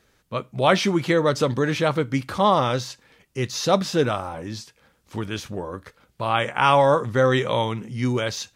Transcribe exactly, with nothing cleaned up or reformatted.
But why should we care about some British outfit? Because it's subsidized for this work by our very own U S